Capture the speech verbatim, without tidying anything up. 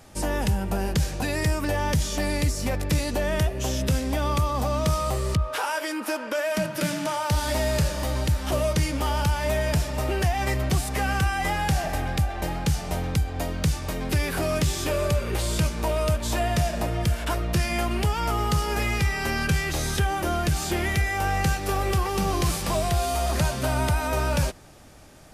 Себе дивлячись, як ти йдеш до нього, а він тебе тримає, обіймає, не відпускає. Ти хоч щось шепоче, а ти йому віриш щоночі, а я тону у спогадах.